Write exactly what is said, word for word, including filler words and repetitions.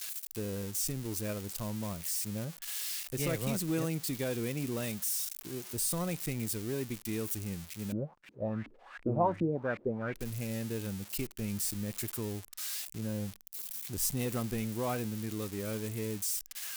the cymbals out of the tom mics, you know? It's yeah, like right. he's willing yep. to go to any lengths. The, the sonic thing is a really big deal to him, you know? And the whole thing about being open-handed and the kit being symmetrical, you know, the snare drum being right in the middle of the overheads,